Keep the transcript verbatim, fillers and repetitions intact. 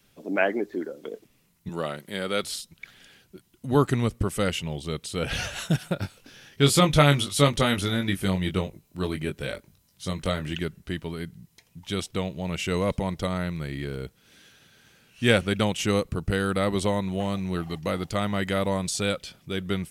the magnitude of it. Right. Yeah, that's working with professionals. That's uh, because sometimes, sometimes in indie film you don't really get that. Sometimes you get people that just don't want to show up on time. They, uh, yeah, they don't show up prepared. I was on one where the, by the time I got on set, they'd been